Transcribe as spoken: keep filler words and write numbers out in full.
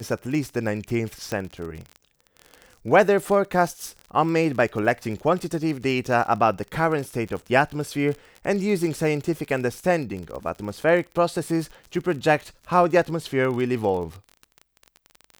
since at least the nineteenth century. Weather forecasts are made by collecting quantitative data about the current state of the atmosphere and using scientific understanding of atmospheric processes to project how the atmosphere will evolve.